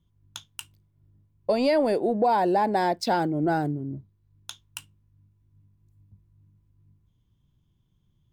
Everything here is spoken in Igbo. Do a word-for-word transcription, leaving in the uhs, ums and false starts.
Onye nwe ụgbọala na-acha anụnụ anụnụ?